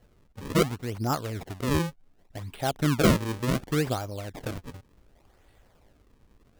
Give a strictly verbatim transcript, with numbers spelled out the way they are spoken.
Cedric was not raised to do, and Captain Bird reduced to his idol at seventy.